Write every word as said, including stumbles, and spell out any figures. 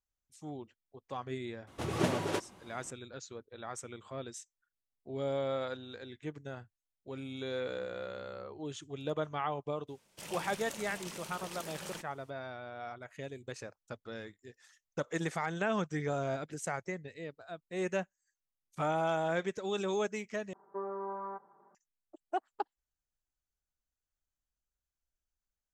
الفول والطعمية الخالص، العسل الأسود، العسل الخالص، والجبنة وال وش- واللبن معاه برضه، وحاجات يعني سبحان الله ما يخطرش على بقى على خيال البشر. طب طب اللي فعلناه دي قبل ساعتين ايه بقى ايه ده؟ فبتقول هو دي كان